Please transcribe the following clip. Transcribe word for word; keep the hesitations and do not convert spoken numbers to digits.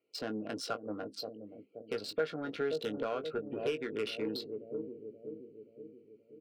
and, and supplements. He has a special interest in dogs with behavior issues